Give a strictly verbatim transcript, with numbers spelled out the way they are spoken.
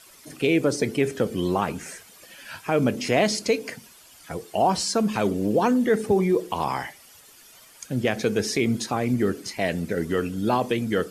gave us a gift of life. How majestic, how awesome, how wonderful you are. And yet at the same time, you're tender, you're loving, you're